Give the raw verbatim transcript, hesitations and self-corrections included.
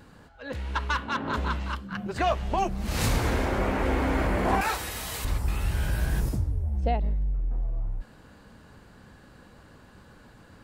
Let's go! Move! Sir.